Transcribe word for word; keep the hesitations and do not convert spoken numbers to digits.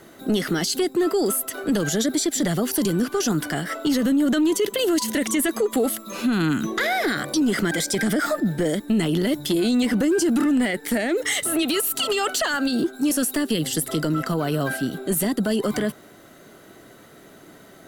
Niech ma świetny gust. Dobrze, żeby się przydawał w codziennych porządkach. I żeby miał do mnie cierpliwość w trakcie zakupów. Hmm. A, i niech ma też ciekawe hobby. Najlepiej niech będzie brunetem z niebieskimi oczami. Nie zostawiaj wszystkiego Mikołajowi. Zadbaj o traf...